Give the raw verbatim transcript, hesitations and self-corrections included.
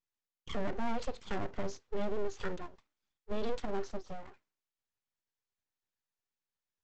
Calibrated calipers may be mishandled, leading to loss of zero.